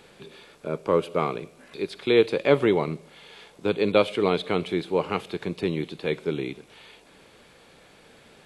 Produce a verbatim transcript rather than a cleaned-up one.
uh, post-Bali. It's clear to everyone that industrialized countries will have to continue to take the lead.